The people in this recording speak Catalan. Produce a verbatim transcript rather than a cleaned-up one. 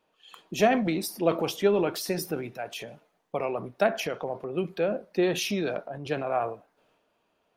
Ja hem vist la qüestió de l'excés d'habitatge, però l'habitatge com a producte té eixida en general.